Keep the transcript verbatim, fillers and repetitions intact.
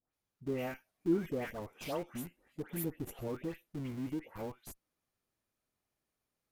Der Ölbergbau Schlaufen befindet sich heute in Lübeck Haus.